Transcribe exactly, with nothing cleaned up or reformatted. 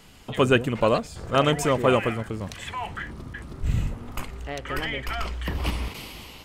Vamos fazer aqui no palácio? Ah, não precisa não, faz não, faz não, faz não. É, tem na B.